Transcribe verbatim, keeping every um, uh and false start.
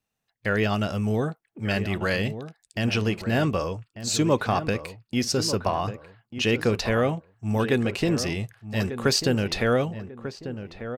Ariana Amour, Mandy Ray, Angelique Nambo, Sumo Kopic, Issa Sabah, Jake Otero, Morgan McKinsey, and Kristen Otero.